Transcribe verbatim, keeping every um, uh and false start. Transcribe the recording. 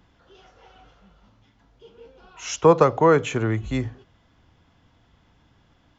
что такое червяки